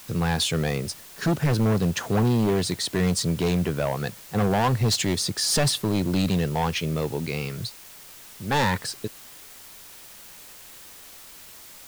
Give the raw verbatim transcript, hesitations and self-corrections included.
than last remains. Coop has more than twenty years experience in game development and a long history of successfully leading and launching mobile games. Max